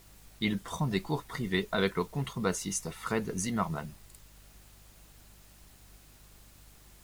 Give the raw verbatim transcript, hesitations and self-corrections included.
Il prend des cours privés avec le contrebassiste Fred Zimmermann.